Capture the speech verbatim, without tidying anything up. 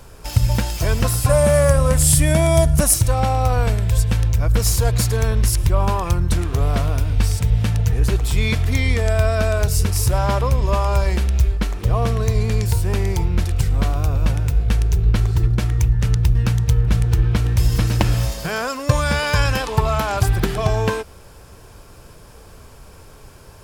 And the sailors shoot the stars. Have the sextants gone to rust? Is a G P S and satellite the only thing to trust? And when at last the cold